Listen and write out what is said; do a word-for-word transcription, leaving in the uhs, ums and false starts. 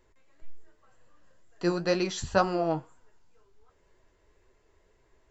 ты удалишь само